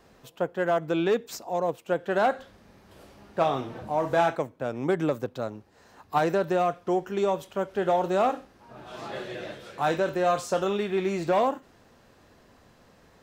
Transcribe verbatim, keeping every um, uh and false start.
obstructed at the lips or obstructed at tongue or back of tongue, middle of the tongue. Either they are totally obstructed or they are, either they are suddenly released or